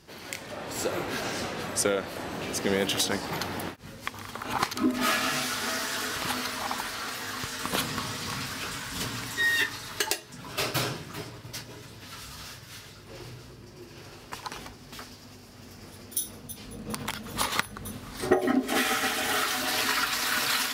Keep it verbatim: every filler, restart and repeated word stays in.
So, so it's gonna be interesting.